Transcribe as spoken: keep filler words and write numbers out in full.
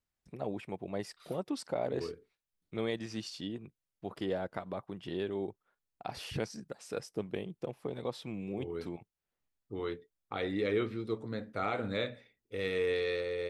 Na última, pô, mas quantos caras Foi. não ia desistir porque ia acabar com o dinheiro, as chances de dar acesso também. Então foi um negócio Foi. muito. Foi. Aí, aí eu vi o documentário, né?